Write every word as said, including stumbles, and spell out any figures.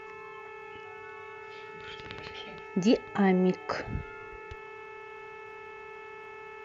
диамик